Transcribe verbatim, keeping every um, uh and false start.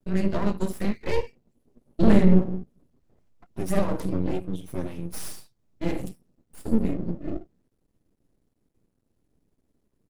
Então eu tô sempre lendo. Mas é ótimo, livros diferentes. É, sou lendo.